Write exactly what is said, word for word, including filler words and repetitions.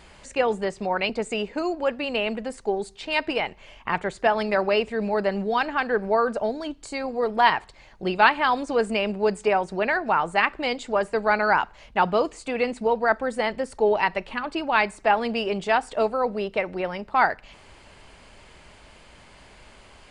Skills this morning to see who would be named the school's champion. After spelling their way through more than one hundred words, only two were left. Levi Helms was named Woodsdale's winner, while Zach Minch was the runner-up. Now, both students will represent the school at the county-wide spelling bee in just over a week at Wheeling Park.